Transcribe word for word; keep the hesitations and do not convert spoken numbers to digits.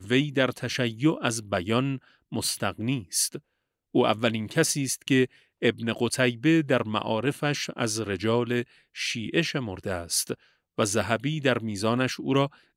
وی در تشیع از بیان مستغنی است. او اولین کسی است که ابن قتیبه در معارفش از رجال شیعه شمرده است و ذهبی در میزانش او را